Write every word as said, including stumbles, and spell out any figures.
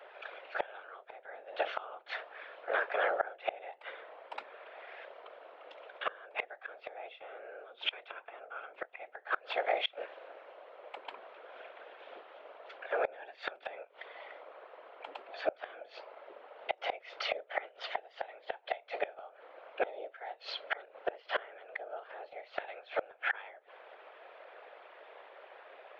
It's got a little paper, the default. We're not going to rotate it. Um, paper conservation. Let's try top and bottom for paper conservation. And we notice something. Sometimes it takes two prints for the settings to update to Google. Maybe you press print this time and Google has your settings from the prior